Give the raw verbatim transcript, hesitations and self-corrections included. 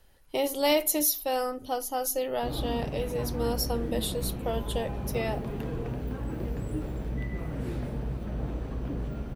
His latest film, Pazhassi Raja, is his most ambitious project yet.